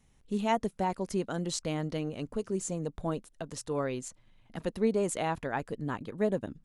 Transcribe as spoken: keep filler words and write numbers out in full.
He had the faculty of understanding and quickly seeing the point of the stories, and for three days after, I could not get rid of him.